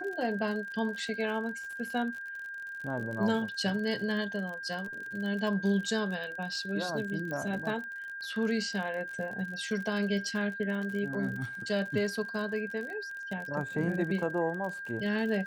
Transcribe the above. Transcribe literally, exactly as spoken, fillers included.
da ben pamuk şeker almak istesem nereden ne alacağım? yapacağım? Ne, nereden alacağım? Nereden bulacağım yani? Başlı başına Ya bir illa bak. zaten soru işareti. Hani şuradan geçer falan deyip o Hı. caddeye sokağa da gidemiyoruz ki Ya artık. şeyin de Öyle bir bir tadı olmaz ki. yerde.